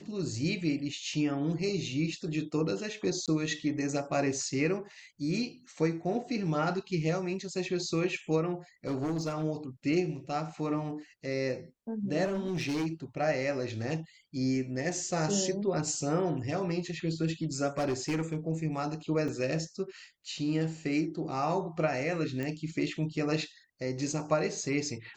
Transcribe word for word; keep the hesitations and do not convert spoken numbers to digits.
Inclusive, eles tinham um registro de todas as pessoas que desapareceram e foi confirmado que realmente essas pessoas foram, eu vou usar um outro termo, tá? Foram, é, deram Uhum. um jeito para elas, né? E nessa Sim. situação, realmente as pessoas que desapareceram foi confirmado que o exército tinha feito algo para elas, né? Que fez com que elas, é, desaparecessem.